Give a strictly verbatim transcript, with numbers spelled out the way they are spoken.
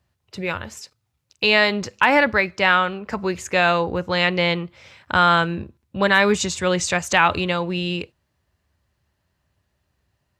to be honest. And I had a breakdown a couple weeks ago with Landon um, when I was just really stressed out. You know, we